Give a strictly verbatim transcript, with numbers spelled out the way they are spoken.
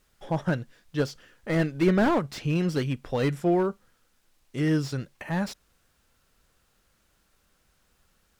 on just, and the amount of teams that he played for is an ass.